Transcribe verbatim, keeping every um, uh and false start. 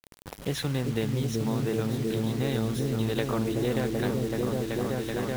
Es un endemismo de los Pirineos y de la cordillera Cantábrica.